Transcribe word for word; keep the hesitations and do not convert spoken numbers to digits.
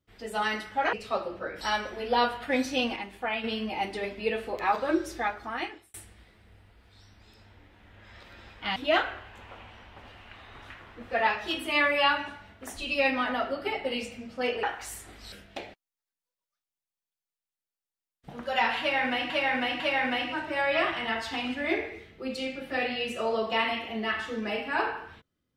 designed product, toggle proof. Um, we love printing and framing and doing beautiful albums for our clients. And here, we've got our kids area. The studio might not look it, but it's completely luxe. We've got our hair and make hair and make hair and makeup area and our change room. We do prefer to use all organic and natural makeup.